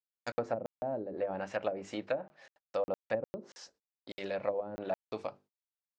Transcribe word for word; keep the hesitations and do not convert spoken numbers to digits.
una cosa rara, le le van a hacer la visita, todos los perros, y le roban la estufa.